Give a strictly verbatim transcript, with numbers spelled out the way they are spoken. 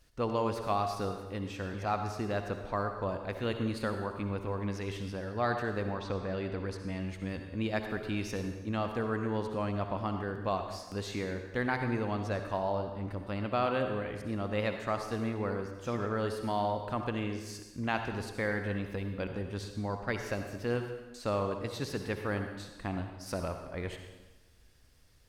the lowest cost of insurance. Yeah. Obviously that's a part, but I feel like when you start working with organizations that are larger, they more so value the risk management and the expertise. And, you know, if their renewal's going up a hundred bucks this year, they're not going to be the ones that call and complain about it. Right. You know, they have trust in me, whereas some of the really small companies, not to disparage anything, but they're just more price sensitive. So it's just a different kind of setup, I guess.